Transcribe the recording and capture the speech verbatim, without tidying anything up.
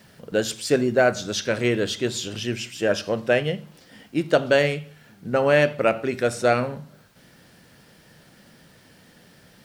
das especialidades das carreiras que esses regimes especiais contêm, e também não é para aplicação